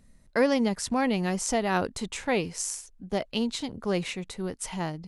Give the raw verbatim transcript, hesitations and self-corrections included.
Early next morning I set out to trace the ancient glacier to its head.